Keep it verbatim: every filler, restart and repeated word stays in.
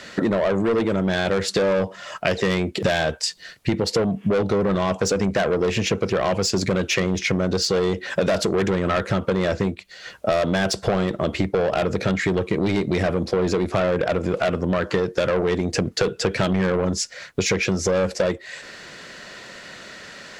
you know, are really going to matter still. I think that people still will go to an office. I think that relationship with your office is going to change tremendously. That's what we're doing in our company. I think uh, Matt's point on people out of the country looking, we we have employees that we've hired out of the out of the market that are waiting to to, to come here once restrictions lift. Like,